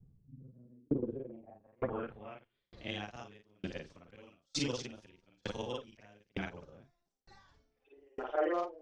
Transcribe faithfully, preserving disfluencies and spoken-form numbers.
poder jugar en la tablet o en el teléfono, pero bueno, sigo siendo feliz con este juego y cada vez que me acuerdo, ¿eh?